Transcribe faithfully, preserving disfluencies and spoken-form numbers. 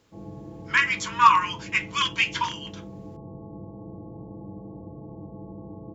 Maybe tomorrow it will be told.